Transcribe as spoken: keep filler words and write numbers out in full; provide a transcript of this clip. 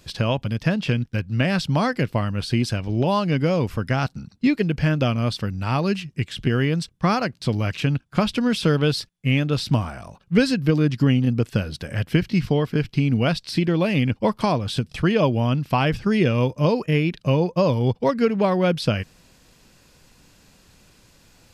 help and attention that mass market pharmacies have long ago forgotten. You can depend on us for knowledge, experience, product selection, customer service, and a smile. Visit Village Green in Bethesda at fifty-four fifteen West Cedar Lane or call us at three oh one, five three oh, oh eight hundred or go to our website